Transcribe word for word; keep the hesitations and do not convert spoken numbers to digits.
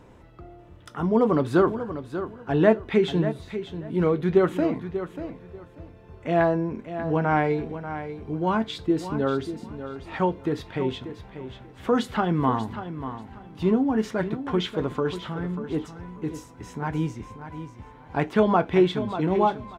I'm more of an observer. I let patients, you know, do their thing. Do their thing. And, and when I when I watch this watch nurse, this nurse help this patient, this patient. First time mom. First time mom. Do you know what it's like to push for the first time? It's it's it's not easy. It's not easy. I tell my patients, you know what?